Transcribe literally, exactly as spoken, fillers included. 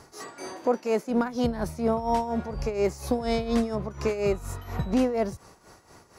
porque es imaginación, porque es sueño, porque es diversión.